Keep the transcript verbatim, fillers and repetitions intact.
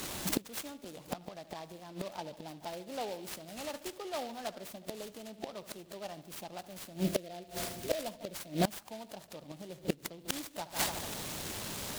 institución que ya están por acá llegando a la planta de Globovisión. En el artículo uno, la presente ley tiene por objeto garantizar la atención integral de las personas con trastornos del espectro autista.